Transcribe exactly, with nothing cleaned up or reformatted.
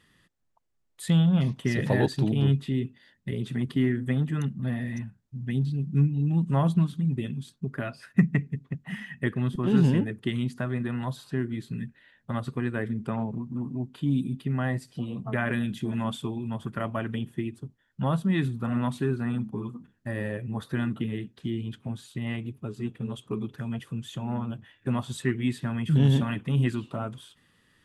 Sim, é que Você é falou assim que a tudo. gente, a gente meio que vende, um- é, vende, n- n- nós nos vendemos, no caso. É como se fosse assim, né? Uhum. Porque a gente está vendendo o nosso serviço, né? A nossa qualidade. Então, o, o o que, o que mais que garante o nosso, o nosso trabalho bem feito? Nós mesmos, dando o nosso exemplo, é, mostrando que, que a gente consegue fazer, que o nosso produto realmente funciona, que o nosso serviço realmente funciona Uhum. e tem resultados.